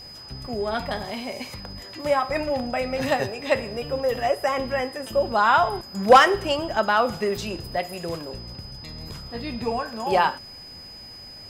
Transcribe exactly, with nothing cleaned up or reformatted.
कुआं कहाँ है? मैं यहाँ पे मुंबई में घर नहीं खरीदने को मिल रहा है, San Francisco. Wow. One thing about Diljit that we don't know. That you don't know? Yeah.